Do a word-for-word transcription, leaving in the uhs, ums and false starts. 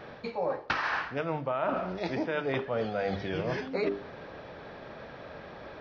four. Ganun ba? We sell eight point nine zero. eight